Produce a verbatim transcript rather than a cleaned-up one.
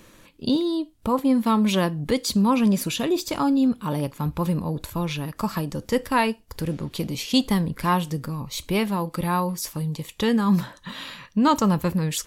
I powiem Wam, że być może nie słyszeliście o nim, ale jak Wam powiem o utworze Kochaj, dotykaj, który był kiedyś hitem i każdy go śpiewał, grał swoim dziewczynom, no to na pewno już